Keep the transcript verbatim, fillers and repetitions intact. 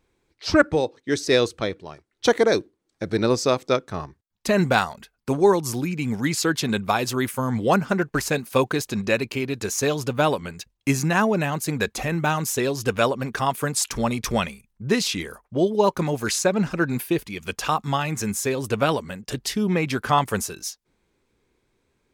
triple your sales pipeline. Check it out at vanilla soft dot com. Tenbound, the world's leading research and advisory firm one hundred percent focused and dedicated to sales development, is now announcing the Tenbound Sales Development Conference twenty twenty. This year, we'll welcome over seven hundred fifty of the top minds in sales development to two major conferences.